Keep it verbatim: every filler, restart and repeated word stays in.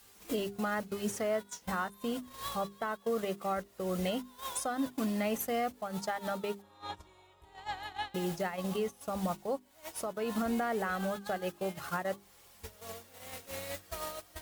एकमा दुई सय छ्यासी हप्ताको रेकर्ड तोड्ने सन् उन्नाइस सय पन्चानब्बे ले जाएंगे सम्मको सबैभन्दा लामो चलेको भारत